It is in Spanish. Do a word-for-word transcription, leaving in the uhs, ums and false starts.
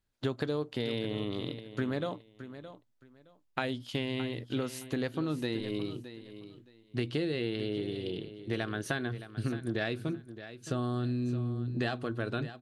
Yo creo que primero hay que los teléfonos de ¿de qué? De de la manzana de iPhone son de Apple, perdón.